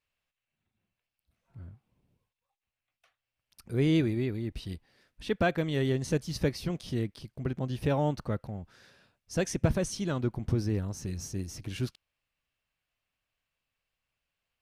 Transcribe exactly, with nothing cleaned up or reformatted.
Ouais. Oui, oui, oui, oui. Et puis, je sais pas, comme il y, a il y a une satisfaction qui est, qui est complètement différente, quoi. Quand... C'est vrai que c'est pas facile hein, de composer. Hein. C'est c'est- c'est quelque chose